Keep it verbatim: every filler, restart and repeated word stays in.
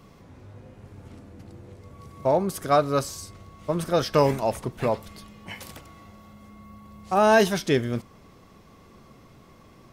Warum ist gerade das... Warum ist gerade Steuerung aufgeploppt? Ah, ich verstehe, wie man...